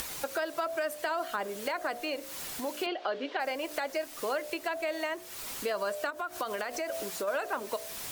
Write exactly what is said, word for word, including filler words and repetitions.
प्रकल्प प्रस्ताव हारिल्ल्या खातीर मुखेल अधिकाऱ्यांनी ताचेर खर टिका केल्ल्यान वेवस्थापक पंगडाचेर उसळ्ळो सामको।